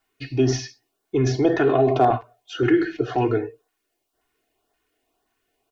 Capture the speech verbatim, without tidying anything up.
bis ins Mittelalter zurückverfolgen.